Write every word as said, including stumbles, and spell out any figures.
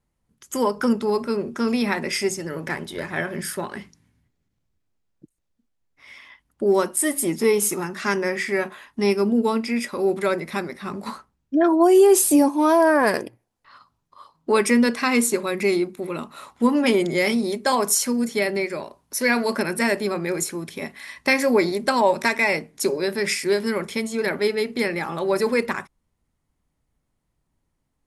做更多更更厉害的事情那种感觉，还是很爽哎。我自己最喜欢看的是那个《暮光之城》，我不知道你看没看过。那我也喜欢。我真的太喜欢这一部了。我每年一到秋天那种，虽然我可能在的地方没有秋天，但是我一到大概九月份、十月份那种天气有点微微变凉了，我就会打